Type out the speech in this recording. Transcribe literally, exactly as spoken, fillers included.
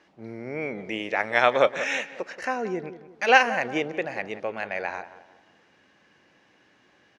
อืมดีจังครับข้าวเย็นแล้วอาหารเย็นนี่เป็นอาหารเย็นประมาณไหนล่ะครับ